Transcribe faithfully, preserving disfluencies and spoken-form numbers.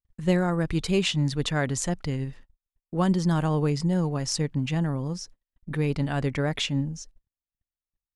There are reputations which are deceptive. One does not always know why certain generals, great in other directions,